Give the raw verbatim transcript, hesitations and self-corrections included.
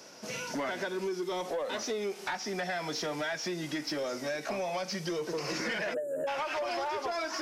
Right. I got the music off. Right. I seen you. I seen the Hammer show, man. I seen you get yours, man. Come on, why don't you do it for me? I'm going, what you trying to say?